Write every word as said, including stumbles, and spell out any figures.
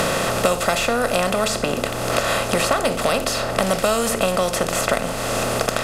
bow pressure and or speed, your sounding point, and the bow's angle to the string.